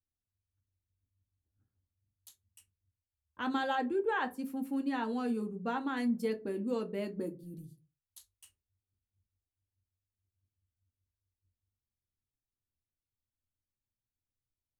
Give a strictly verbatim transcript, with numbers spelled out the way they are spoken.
Àmàlà dúdú àti funfun ni àwọn Yorùbá máa ń jẹ pẹ̀lú ọbẹ̀ gbẹ̀gìrì.